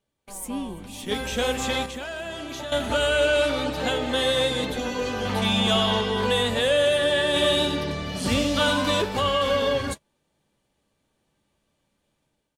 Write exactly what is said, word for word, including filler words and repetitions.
شکر شکن شوند همه طوطیان هند زین قند پارس